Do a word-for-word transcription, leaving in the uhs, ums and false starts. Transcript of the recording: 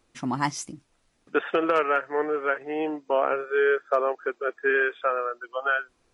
شما هستیم. بسم الله الرحمن الرحیم. با عرض سلام خدمت شنوندگان عزیز